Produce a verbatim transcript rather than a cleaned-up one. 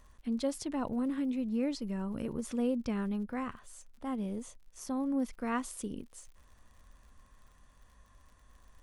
and just about one hundred years ago it was laid down in grass, that is, sown with grass seeds.